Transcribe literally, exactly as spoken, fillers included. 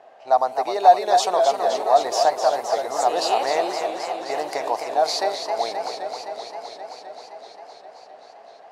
La mantequilla y la harina, eso no cambia, igual exactamente que en una bechamel tienen que cocinarse muy bien.